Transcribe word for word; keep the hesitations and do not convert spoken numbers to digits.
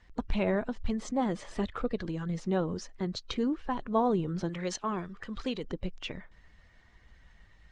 A pair of pince-nez sat crookedly on his nose, and two fat volumes under his arm completed the picture.